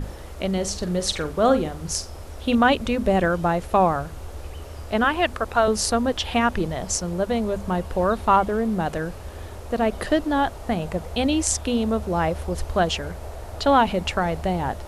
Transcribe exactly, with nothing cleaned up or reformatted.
And as to Mister Williams, he might do better by far. And I had proposed so much happiness in living with my poor father and mother that I could not think of any scheme of life with pleasure till I had tried that.